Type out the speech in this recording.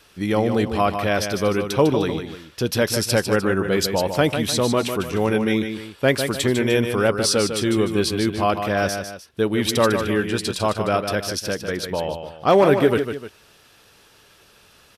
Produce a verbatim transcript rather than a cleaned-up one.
the only podcast devoted totally to Texas Tech Red Raider baseball. Thank you so much for joining me. Thanks for tuning in for episode two of this new podcast that we've started here just to talk about Texas Tech baseball. I want to give a